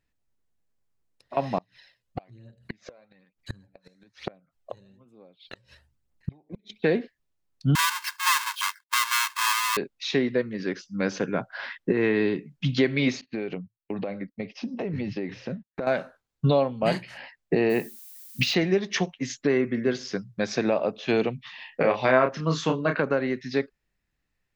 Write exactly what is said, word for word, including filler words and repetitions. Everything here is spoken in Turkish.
Ama bak Ya, bir saniye, bir evet, saniye lütfen. evet. Amamız var. Bu üç şey şey demeyeceksin mesela. Ee, bir gemi istiyorum buradan gitmek için demeyeceksin. Daha normal. Ee, bir şeyleri çok isteyebilirsin. Mesela atıyorum e, hayatımın sonuna kadar yetecek